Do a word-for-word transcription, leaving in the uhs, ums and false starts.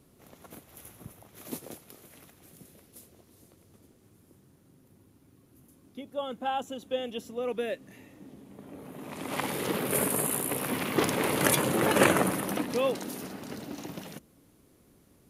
Keep going past this bend just a little bit. Go.